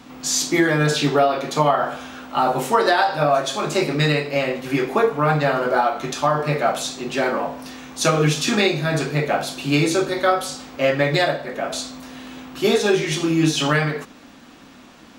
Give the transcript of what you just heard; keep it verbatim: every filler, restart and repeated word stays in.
Spirit M S G Relic guitar. Uh, before that though, I just want to take a minute and give you a quick rundown about guitar pickups in general. So there's two main kinds of pickups, piezo pickups and magnetic pickups. Piezos usually use ceramic